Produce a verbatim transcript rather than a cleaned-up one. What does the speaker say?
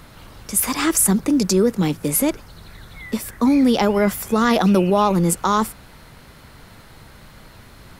Does that have something to do with my visit? If only I were a fly on the wall in his off...